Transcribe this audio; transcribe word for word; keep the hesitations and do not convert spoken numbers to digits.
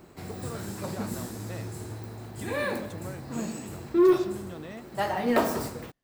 똑똑한 답이 안 나오는데 기록은 정말 좋습니다. 음. 십육 년에 나 난리 났어 지금.